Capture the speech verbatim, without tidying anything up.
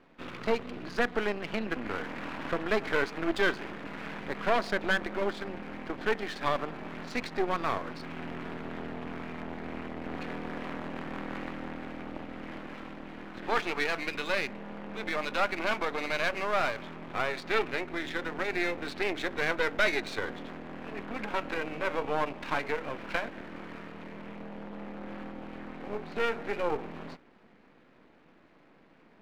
Take Zeppelin Hindenburg from Lakehurst, New Jersey, across Atlantic Ocean to Friedrichshafen, sixty-one hours. It's fortunate we haven't been delayed. We'll be on the dock in Hamburg when the Manhattan arrives. I still think we should have radioed the steamship to have their baggage searched. A good hunter never warned tiger of trap. Observe below.